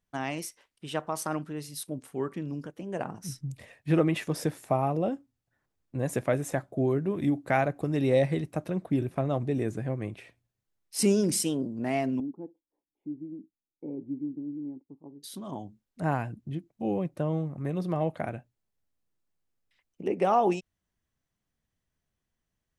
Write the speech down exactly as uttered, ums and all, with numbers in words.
que já passaram por esse desconforto e nunca tem graça. Uhum. Geralmente você fala, né? Você faz esse acordo e o cara, quando ele erra, ele tá tranquilo. Ele fala, não, beleza, realmente. Sim, sim, né? Nunca tive é, desentendimento por causa disso, não. Ah, de boa, então, menos mal, cara. Legal, e